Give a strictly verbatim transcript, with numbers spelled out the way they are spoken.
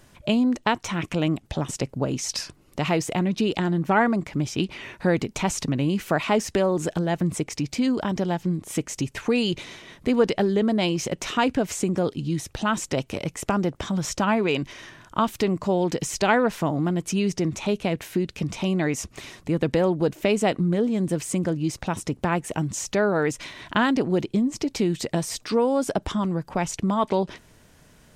aimed at tackling plastic waste. The House Energy and Environment Committee heard testimony for House Bills eleven sixty-two and eleven sixty-three. They would eliminate a type of single-use plastic, expanded polystyrene, often called styrofoam, and it's used in take-out food containers. The other bill would phase out millions of single-use plastic bags and stirrers, and it would institute a straws upon request model